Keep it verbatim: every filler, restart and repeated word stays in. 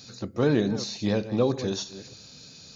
The brilliance he had noticed